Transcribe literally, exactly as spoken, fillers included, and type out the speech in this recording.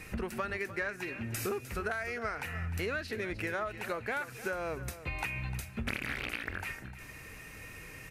תרופה נגד גזים. אופ, תודה אמא. אמא שלי מכירה אותי כל כך טוב.